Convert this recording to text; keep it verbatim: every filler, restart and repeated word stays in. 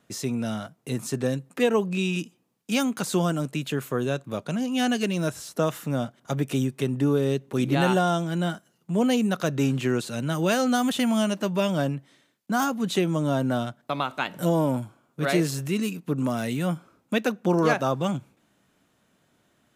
ising na incident pero gi iyang kasuhan ang teacher for that ba kanang iya na ganing na stuff nga abi kay you can do it pwede yeah. na lang ana mo na naka dangerous ana well naman siya mga natabangan naabot siya mga na tamakan oh which right? is dili pud maayo may tagpuro yeah. tabang